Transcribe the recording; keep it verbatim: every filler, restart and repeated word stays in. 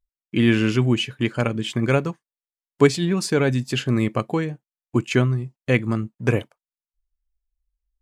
или же живущих лихорадочных городов, поселился ради тишины и покоя ученый Эгмонт Дреб.